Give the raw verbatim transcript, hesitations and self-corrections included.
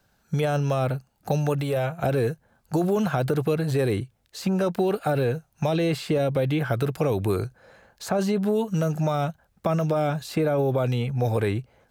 Myanmar, Cambodia आरो गुबुन हादोरफोर जेरै सिंगापुर आरो मालयेशिया बायदि हादोरफोरावबो साजिबू नोंगमा पनबा चीराओबानी महरै